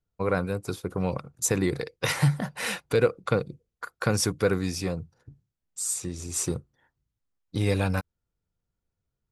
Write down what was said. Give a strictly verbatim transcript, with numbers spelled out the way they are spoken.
como grande, entonces fue como, se libre, pero con, con supervisión. Sí, sí, sí. Y de la nada.